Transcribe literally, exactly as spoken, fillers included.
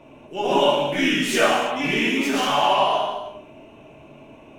望陛下明察。